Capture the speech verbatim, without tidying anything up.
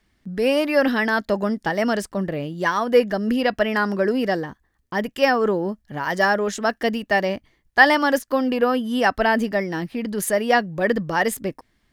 ಬೇರ್ಯೋರ್ ಹಣ ತಗೊಂಡ್ ತಲೆಮರೆಸ್ಕೊಂಡ್ರೆ ಯಾವ್ದೇ ಗಂಭೀರ ಪರಿಣಾಮಗಳೂ ಇರಲ್ಲ, ಅದ್ಕೇ ಅವ್ರು ರಾಜಾರೋಷವಾಗ್ ಕದೀತಾರೆ. ತಲೆಮರೆಸ್ಕೊಂಡಿರೋ ಈ ಅಪರಾಧಿಗಳ್ನ ಹಿಡ್ದು ಸರಿಯಾಗ್ ಬಡ್ದ್ ಬಾರಿಸ್ಬೇಕು.